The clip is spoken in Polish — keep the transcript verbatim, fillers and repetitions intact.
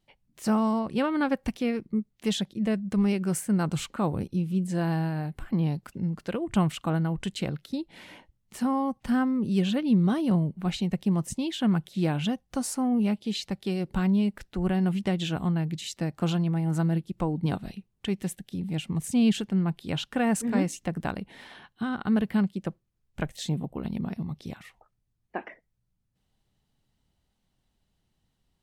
To ja mam nawet takie, wiesz, jak idę do mojego syna do szkoły i widzę panie, które uczą w szkole, nauczycielki, to tam, jeżeli mają właśnie takie mocniejsze makijaże, to są jakieś takie panie, które no widać, że one gdzieś te korzenie mają z Ameryki Południowej. Czyli to jest taki, wiesz, mocniejszy ten makijaż, kreska mhm. jest i tak dalej. A Amerykanki to praktycznie w ogóle nie mają makijażu. Tak.